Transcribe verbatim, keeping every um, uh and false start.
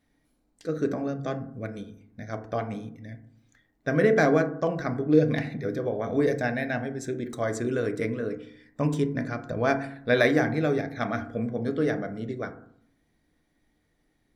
ก็คือต้องเริ่มต้นวันนี้นะครับตอนนี้นะแต่ไม่ได้แปลว่าต้องทำทุกเรื่องนะเดี๋ยวจะบอกว่าอุ้ยอาจารย์แนะนำให้ไปซื้อ Bitcoin ซื้อเลยเจ๊งเลยต้องคิดนะครับแต่ว่าหลายๆอย่างที่เราอยากทำอ่ะผมผมยกตัวอย่างแบบนี้ดีกว่า